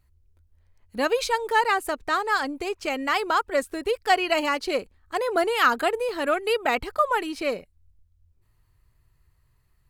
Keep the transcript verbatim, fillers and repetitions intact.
રવિશંકર આ સપ્તાહના અંતે ચેન્નાઈમાં પ્રસ્તુતિ કરી રહ્યા છે અને મને આગળની હરોળની બેઠકો મળી છે!